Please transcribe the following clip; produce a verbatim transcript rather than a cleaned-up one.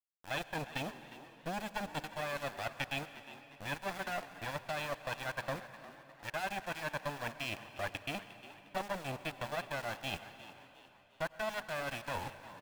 licensing, tourism సదుపాయాల marketing, నిర్వహణ, వ్యవసాయ పర్యాటకం, ఎడారి పర్యాటకం వంటి వాటికి సంబంధించి సమాచారాన్ని చట్టాల తయారీలో